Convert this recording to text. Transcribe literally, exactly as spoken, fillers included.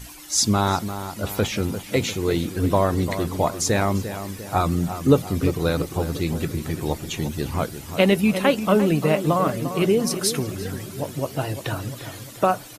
smart, efficient, actually environmentally quite sound, um, lifting people out of poverty and giving people opportunity and hope. And if you take only that line, it is extraordinary what, what they have done. But